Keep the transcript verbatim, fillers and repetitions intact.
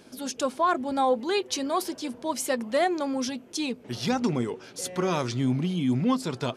що фарбу на обличчі носить і в повсякденному житті. Я думаю, справжньою мрією Моцарта